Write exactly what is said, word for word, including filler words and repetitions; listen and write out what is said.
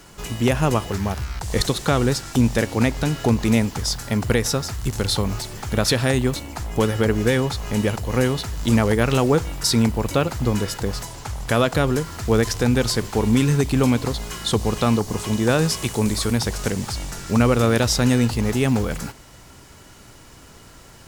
Viaja bajo el mar. Estos cables interconectan continentes, empresas y personas. Gracias a ellos, puedes ver videos, enviar correos y navegar la web sin importar dónde estés. Cada cable puede extenderse por miles de kilómetros soportando profundidades y condiciones extremas. Una verdadera hazaña de ingeniería moderna.